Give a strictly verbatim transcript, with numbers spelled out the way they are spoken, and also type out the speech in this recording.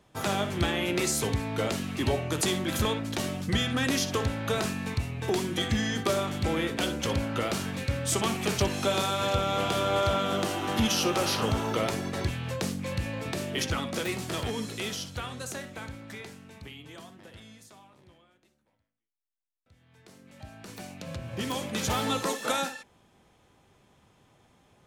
Meine Socken, die walken ziemlich flott mit meinen Stocken und die überall ein Jogger. So mancher Jogger ist schon erschrocken. Ich stand der Rentner und ich stand der Seldacke, wenn ich an der Isar Nordic war. Ich mag nicht Schwammerl brocken.